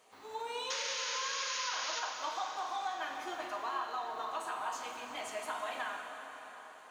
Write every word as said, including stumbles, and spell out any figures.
อุ้ยแล้วแบบเราห้องเราห้องนั้นคือเหมือนกับว่าเราเราก็สามารถใช้ฟิตเนสใช้สระว่ายน้ำ